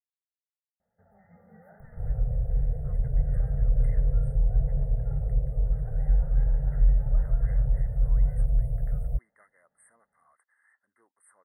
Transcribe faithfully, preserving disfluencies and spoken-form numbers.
We dug out the cellar part and built the top